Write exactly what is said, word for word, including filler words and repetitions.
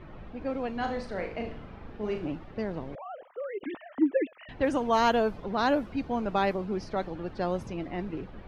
We go to another story, and believe me, there's a there's a lot of a lot of people in the Bible who struggled with jealousy and envy.